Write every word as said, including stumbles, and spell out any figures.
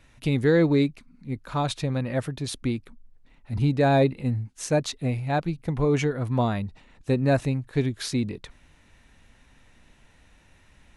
became very weak. It cost him an effort to speak, and he died in such a happy composure of mind that nothing could exceed it.